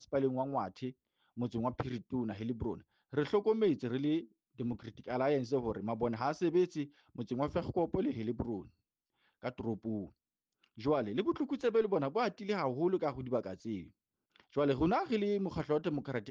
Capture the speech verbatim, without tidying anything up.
Masepaleng wa Ngwathe motseng wa Phiritona Heilbron re hlokometse re le Democratic Alliance hore mabone ha sebetse motseng wa Verkoop le Heilbron ka toropong. Jwale le botlokotsebe le bona bo atile haholo ka ho dibaka tseo. Jwale rona re le mokgatlo wa Democratic